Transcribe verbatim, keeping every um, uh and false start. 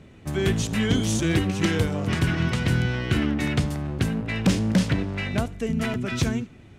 It's music, yeah. Nothing ever changed.